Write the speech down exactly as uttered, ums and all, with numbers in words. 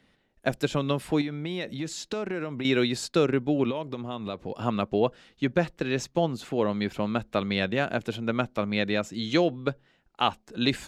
Eftersom de får ju mer, ju större de blir och ju större bolag de handlar på, hamnar på, ju bättre respons får de ju från metal media, eftersom det är metal medias jobb att lyfta